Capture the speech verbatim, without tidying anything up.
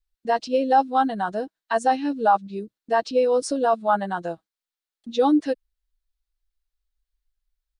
that ye love one another, as I have loved you, that ye also love one another. John thirteen.